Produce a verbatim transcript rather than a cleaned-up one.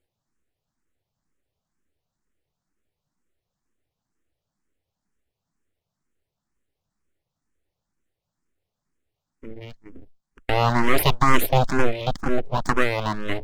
Kalau masa pas itu lihat kamu kuat apa ya